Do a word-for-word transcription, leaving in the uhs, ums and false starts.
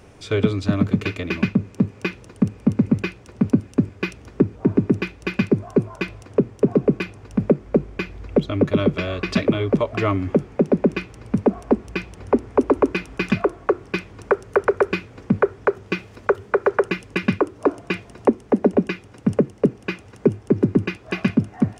So it doesn't sound like a kick anymore. Some kind of uh, techno pop drum.